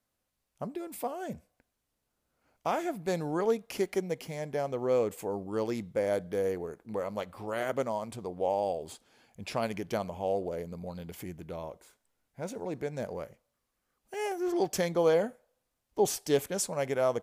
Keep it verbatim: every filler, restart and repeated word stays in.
I'm doing fine. I have been really kicking the can down the road for a really bad day where, where I'm like grabbing onto the walls and trying to get down the hallway in the morning to feed the dogs. Hasn't really been that way. Eh, there's a little tingle there, a little stiffness when I get out of the